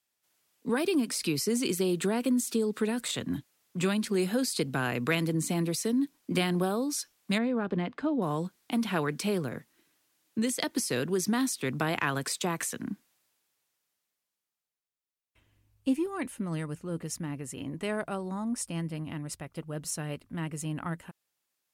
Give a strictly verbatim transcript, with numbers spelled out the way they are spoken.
Writing Excuses is a Dragonsteel production, jointly hosted by Brandon Sanderson, Dan Wells, Mary Robinette Kowal, and Howard Taylor. This episode was mastered by Alex Jackson. If you aren't familiar with Locus Magazine, they're a long-standing and respected website, magazine archive.